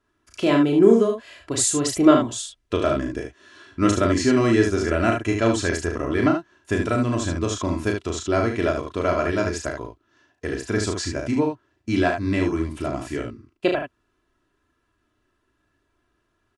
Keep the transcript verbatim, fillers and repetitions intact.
que a menudo pues subestimamos. Totalmente. Nuestra misión hoy es desgranar qué causa este problema, centrándonos en dos conceptos clave que la doctora Varela destacó: el estrés oxidativo y la neuroinflamación. ¿Qué para?